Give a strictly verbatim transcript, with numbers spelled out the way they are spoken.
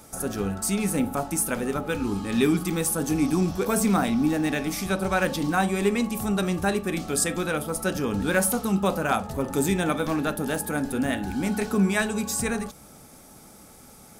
stagione. Sinisa infatti stravedeva per lui. Nelle ultime stagioni dunque quasi mai il Milan era riuscito a trovare a gennaio elementi fondamentali per il proseguo della sua stagione. Lo era stato un po' Tarab, qualcosina lo avevano dato Destro e Antonelli, mentre con Mihajlovic si era deciso